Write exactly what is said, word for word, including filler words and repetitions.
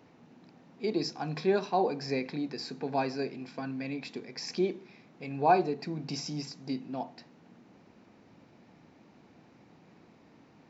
It is unclear how exactly the supervisor in front managed to escape and why the two deceased did not